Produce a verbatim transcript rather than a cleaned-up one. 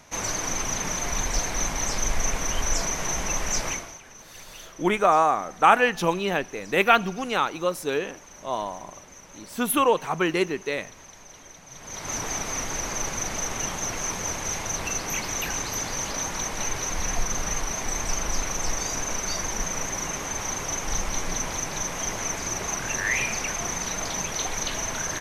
우리가 나를 정의할 때 내가 누구냐 이것을 어, 스스로 답을 내릴 때